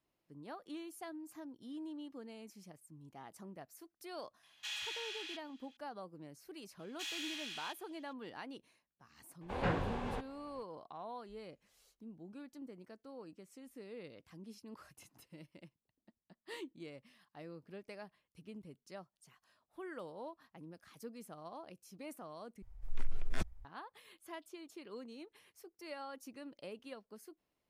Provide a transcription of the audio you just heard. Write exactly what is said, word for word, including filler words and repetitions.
은요, 일삼삼이 님이 보내주셨습니다. 정답 숙주. 차돌박이랑 볶아 먹으면 술이 절로 땡기는 마성의 나물. 아니, 마성의 공주. 어, 예. 목요일쯤 되니까 또 이게 슬슬 당기시는 것 같은데. 예. 아유, 그럴 때가 되긴 됐죠. 자, 홀로 아니면 가족이서 집에서 드... 사칠칠오 님, 숙주요. 지금 애기 없고 숙